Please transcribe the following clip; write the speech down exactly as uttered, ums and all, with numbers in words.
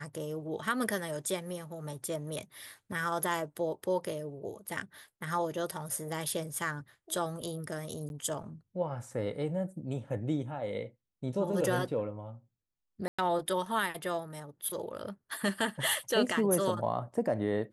给我，他们可能有见面或没见面，然后再拨拨给我这样，然后我就同时在线上中英跟英中。哇塞，哎，那你很厉害哎！你做这个很久了吗？没有，我后来就没有做了，就改做。为什么啊？这感觉